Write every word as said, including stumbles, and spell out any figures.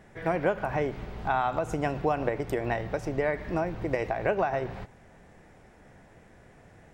Nói rất là hay. À, bác sĩ Nhân quên về cái chuyện này. Bác sĩ Derek nói cái đề tài rất là hay.